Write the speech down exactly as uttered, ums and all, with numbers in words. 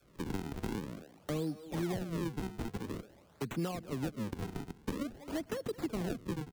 Oh, you won't need it. It's not a written. I tried to take a look.